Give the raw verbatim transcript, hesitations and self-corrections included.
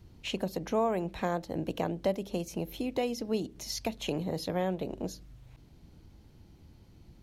She got a drawing pad and began dedicating a few days a week to sketching her surroundings.